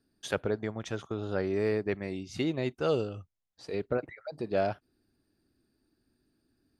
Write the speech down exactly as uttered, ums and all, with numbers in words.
Usted aprendió muchas cosas ahí de, de medicina y todo. Usted prácticamente ya.